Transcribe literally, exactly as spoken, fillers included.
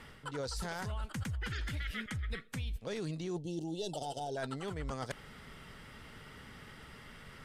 Diyos, ha? Ngayon, hindi ubiro yan. Baka akala ninyo may mga